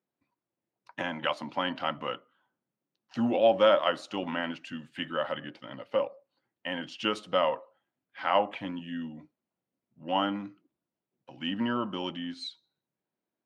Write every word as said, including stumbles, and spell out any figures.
and got some playing time. But through all that, I still managed to figure out how to get to the N F L. And it's just about how can you, one, believe in your abilities,